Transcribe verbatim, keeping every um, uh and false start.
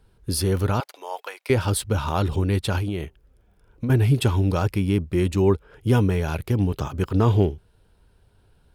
زیورات موقع کے حسب حال ہونے چاہئیں۔ میں نہیں چاہوں گا کہ یہ بے جوڑ یا معیار کے مطابق نہ ہوں۔